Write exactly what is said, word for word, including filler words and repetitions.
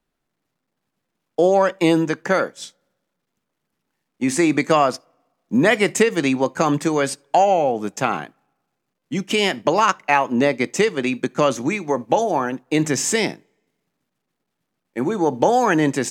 or in the curse. You see, because negativity will come to us all the time. You can't block out negativity because we were born into sin. And we were born into